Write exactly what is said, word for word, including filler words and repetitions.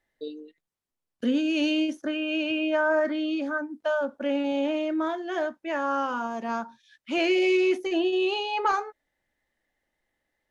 శ్రీ శ్రీ అరిహంత ప్రేమల ప్యారా హే సీమం